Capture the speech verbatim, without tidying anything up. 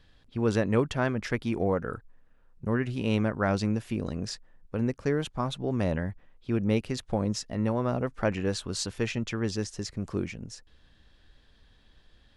He was at no time a tricky orator, nor did he aim at rousing the feelings, but in the clearest possible manner he would make his points, and no amount of prejudice was sufficient to resist his conclusions.